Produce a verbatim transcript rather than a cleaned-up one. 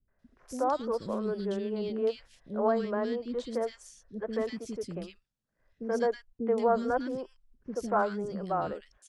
Thought was on a journey and gave a white man each step the fancy took him, so that there was nothing surprising about it.